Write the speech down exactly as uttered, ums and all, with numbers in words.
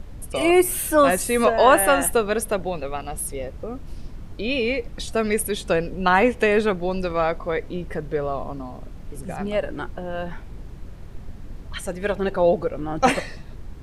Isuse. Znači ima osamsto vrsta bundeva na svijetu. I šta misliš što je najteža bundeva koja je ikad bila ono izgajana? Izmjerena. Uh, a sad je vjerojatno neka ogromna.